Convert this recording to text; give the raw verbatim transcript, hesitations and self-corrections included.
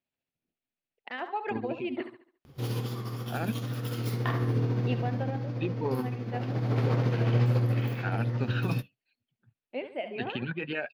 Ah, fue a propósito. ¿Ah? ¿Y cuánto rato tipo? Harto. ¿En serio? Es que no quería,